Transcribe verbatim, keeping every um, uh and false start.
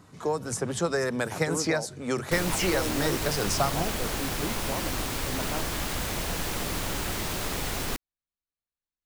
del Servicio de Emergencias y Urgencias Médicas, el SAMU.